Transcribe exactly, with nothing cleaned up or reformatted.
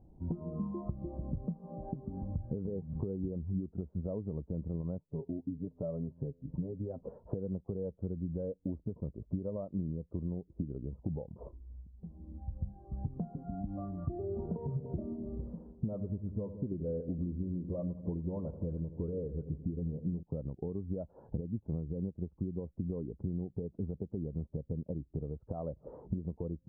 Vest koja je jutros zauzela centralno mesto u izvještavanju svetskih medija, Severna Koreja tvrdi da je uspešno testirala minijaturnu hidrogensku bombu. Nadležni su saopštili da je u blizini glavnog poligona Severne Koreje za testiranje nuklearnog oružja registrovan zemljotres koji je dostigao jačinu pet zarez jedan stepen Richterove skale.